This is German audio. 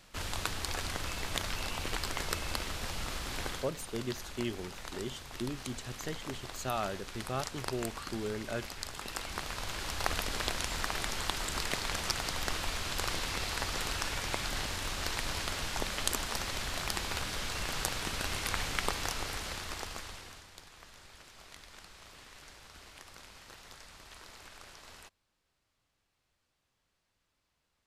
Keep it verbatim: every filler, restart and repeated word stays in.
Trotz Registrierungspflicht gilt die tatsächliche Zahl der privaten Hochschulen als